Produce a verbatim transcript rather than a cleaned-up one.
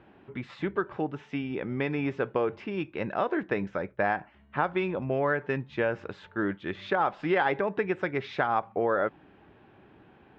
It'd be super cool to see Minnie's boutique and other things like that having more than just a Scrooge's shop. So yeah, I don't think it's like a shop or a